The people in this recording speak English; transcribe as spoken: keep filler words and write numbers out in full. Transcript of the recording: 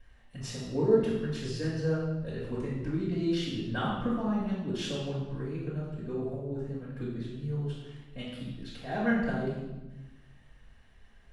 and sent word to Princess Zenza that if within three days she did not provide him with someone brave enough to go home with him and cook his meals and keep his cavern tidy,